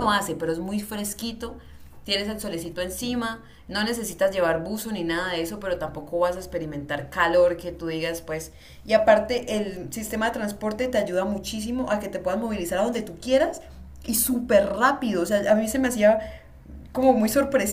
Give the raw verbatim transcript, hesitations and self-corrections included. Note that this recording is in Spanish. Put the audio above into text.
hace, pero es muy fresquito, tienes el solecito encima, no necesitas llevar buzo ni nada de eso, pero tampoco vas a experimentar calor que tú digas, pues, y aparte el sistema de transporte te ayuda muchísimo a que te puedas movilizar a donde tú quieras y súper rápido. O sea, a mí se me hacía como muy sorpresivo